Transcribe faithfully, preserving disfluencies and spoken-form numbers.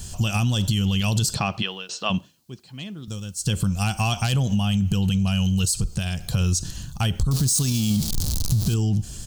Like, I'm like you, like I'll just copy a list. Um, with Commander though, that's different. I I, I don't mind building my own list with that because I purposely build